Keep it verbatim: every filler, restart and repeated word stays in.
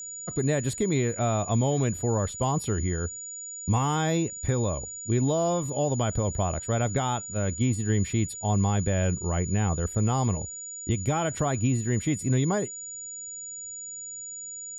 But Ned, just give me a, a moment for our sponsor here, MyPillow. We love all the MyPillow products, right? I've got the Geezy Dream sheets on my bed right now. They're phenomenal. You got to try Geezy Dream sheets. You know, you might